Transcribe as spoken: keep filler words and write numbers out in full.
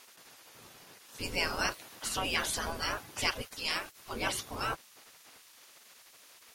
Fideoak, soia salda, txarrikia, oilaskoa...